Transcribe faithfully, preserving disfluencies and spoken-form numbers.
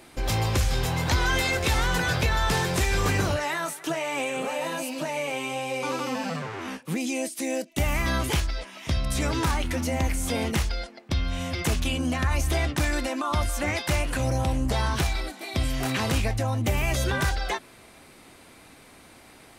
All you gotta, gotta do is let's play, let's play. We used to dance to Michael Jackson. Taking nice step through the most straight転んだ。ありがとうね、しまった。